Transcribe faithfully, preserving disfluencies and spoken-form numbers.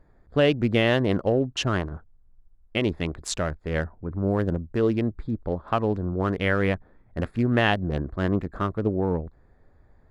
Plague began in old China. Anything could start there, with more than a billion people huddled in one area and a few madmen planning to conquer the world.